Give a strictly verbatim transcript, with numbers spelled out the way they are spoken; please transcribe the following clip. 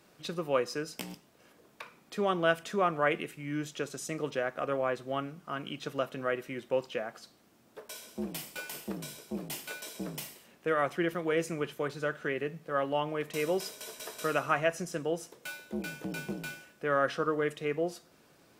each of the voices. Two on left, two on right if you use just a single jack, otherwise one on each of left and right if you use both jacks. There are three different ways in which voices are created. There are long wave tables for the hi-hats and cymbals. There are shorter wave tables